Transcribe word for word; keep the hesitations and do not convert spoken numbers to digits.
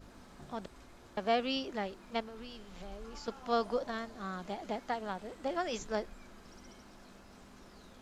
or the very like memory very super good one ah that that type lah that, that one is like